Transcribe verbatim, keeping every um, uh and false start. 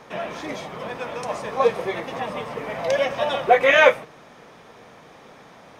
La K F